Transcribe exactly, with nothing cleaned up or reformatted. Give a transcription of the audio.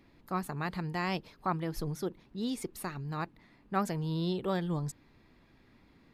ก็สามารถทำได้ความเร็วสูงสุดยี่สิบสามน็อตนอกจากนี้เรือหลวง